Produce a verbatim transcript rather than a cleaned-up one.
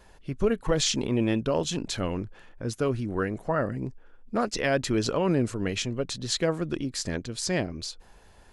He put a question in an indulgent tone, as though he were inquiring, not to add to his own information, but to discover the extent of Sam's.